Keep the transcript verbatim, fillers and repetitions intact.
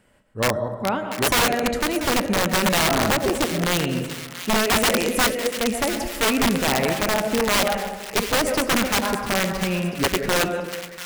Right. Right? Yep. So the twenty-third of November, what does it mean? You know, is it, is it, they say it's Freedom Day, but I feel like if we're still going to have to quarantine yep. because